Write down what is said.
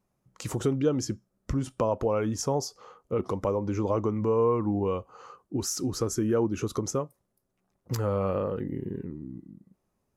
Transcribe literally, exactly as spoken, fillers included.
qui fonctionnent bien, mais c'est plus par rapport à la licence, euh, comme par exemple des jeux Dragon Ball ou, euh, ou, ou Saint Seiya ou des choses comme ça. Euh,